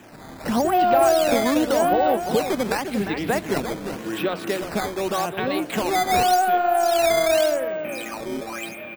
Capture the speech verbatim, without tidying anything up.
Oh, he got through the hole quicker than Matthew was expecting. Just getting tangled up and he